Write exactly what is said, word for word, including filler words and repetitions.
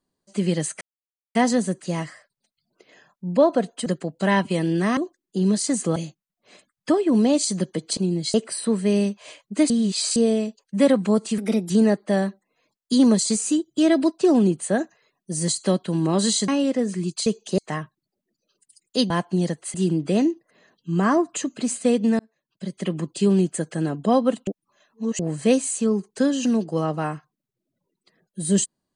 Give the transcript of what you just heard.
ще ви разкажа за тях. Бобърчо да поправя Найл имаше зле. Той умееше да пече неща, кексове, да шие, да работи в градината. Имаше си и работилница, защото можеше да най-различе кета. Един ръце един ден Малчо приседна пред работилницата на Бобърчо, увесил тъжно глава. Защо